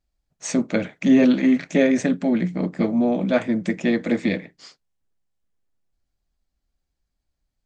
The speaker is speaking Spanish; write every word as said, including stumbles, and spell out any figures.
Súper. ¿Y el, y qué dice el público? ¿Cómo la gente que prefiere?